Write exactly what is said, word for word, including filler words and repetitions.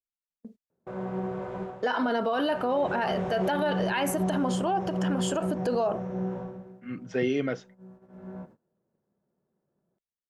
لا، ما انا بقول لك اهو، تشتغل عايز تفتح مشروع، تفتح مشروع في التجارة. مم، زي ايه مثلا؟